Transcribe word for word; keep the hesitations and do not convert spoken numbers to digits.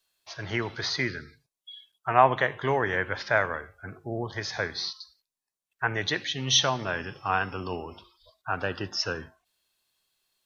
and he will pursue them, and I will get glory over Pharaoh and all his host. And the Egyptians shall know that I am the Lord. And they did so.